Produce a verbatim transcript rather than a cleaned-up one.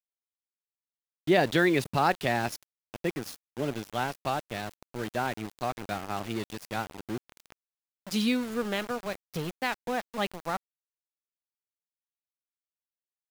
Yeah, during his podcast, I think it's one of his last podcasts before he died, he was talking about how he had just gotten the booster. Do you remember what date that was? Like, rough?